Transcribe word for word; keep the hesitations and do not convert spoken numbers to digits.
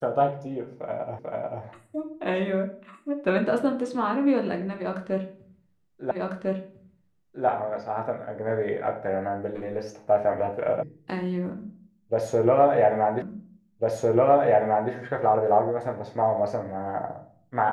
سمعتها كتير ف... ف... ايوه. طب انت اصلا بتسمع عربي ولا اجنبي اكتر؟ لا اكتر. لا هو صراحة أجنبي أكتر. أنا بالبلاي ليست بتاعتي عاملها. ايوه. بس اللغة يعني ما عنديش بس اللغة يعني ما عنديش مشكلة في العربي. العربي مثلا بسمعه مثلا مع مع